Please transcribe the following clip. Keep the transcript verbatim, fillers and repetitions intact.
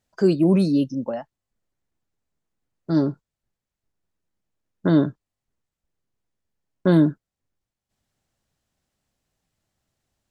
그 요리 얘기인 거야. 응, 응, 응.